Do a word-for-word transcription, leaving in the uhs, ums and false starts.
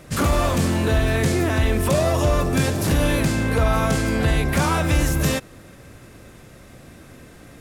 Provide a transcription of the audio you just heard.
Kom deg heim for å betrygge meg. Hva hvis